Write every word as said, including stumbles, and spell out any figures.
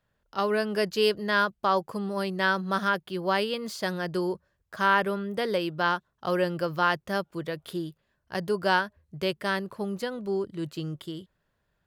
ꯑꯧꯔꯪꯒꯖꯦꯕꯅ ꯄꯥꯎꯈꯨꯝ ꯑꯣꯏꯅ ꯃꯍꯥꯛꯀꯤ ꯋꯥꯌꯦꯟꯁꯪ ꯑꯗꯨ ꯈꯥ ꯔꯣꯝꯗ ꯂꯩꯕ ꯑꯧꯔꯪꯒꯕꯥꯗꯇ ꯄꯨꯔꯛꯈꯤ, ꯑꯗꯨꯒ ꯗꯦꯛꯀꯥꯟ ꯈꯣꯡꯖꯪꯕꯨ ꯂꯨꯆꯤꯡꯈꯤ꯫